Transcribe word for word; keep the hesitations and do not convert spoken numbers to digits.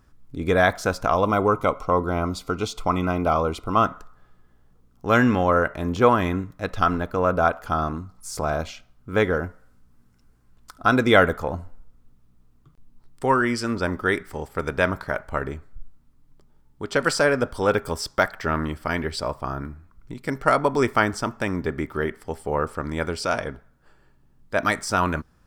You get access to all of my workout programs for just twenty-nine dollars per month. Learn more and join at tomnikkola.com slash vigor. On to the article. Four reasons I'm grateful for the Democrat Party. Whichever side of the political spectrum you find yourself on, you can probably find something to be grateful for from the other side. That might sound